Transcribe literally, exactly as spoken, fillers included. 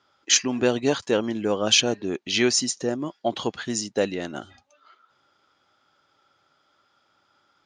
Schlumberger termine le rachat de Geosystem, entreprise italienne.